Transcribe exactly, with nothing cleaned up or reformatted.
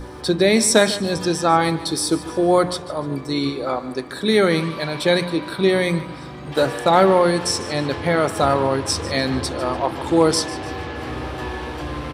Today's session is designed to support um, the, um, the clearing, energetically clearing the thyroids and the parathyroids, and uh, of course